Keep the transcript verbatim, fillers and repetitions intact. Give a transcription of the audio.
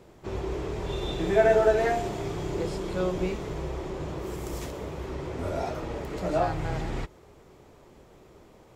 ಎಷ್ಟು ಬಿ